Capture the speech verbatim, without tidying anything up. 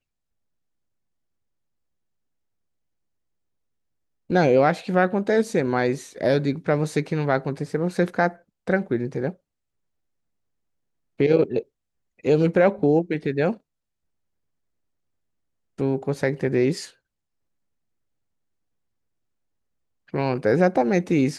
Não, eu acho que vai acontecer, mas aí eu digo pra você que não vai acontecer pra você ficar tranquilo, entendeu? Eu, eu me preocupo, entendeu? Tu consegue entender isso? Pronto, é exatamente isso.